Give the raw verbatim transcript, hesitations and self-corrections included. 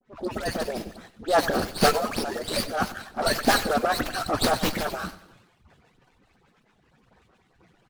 Viagra, segons la llegenda, Alexandre Magno el va fer cremar.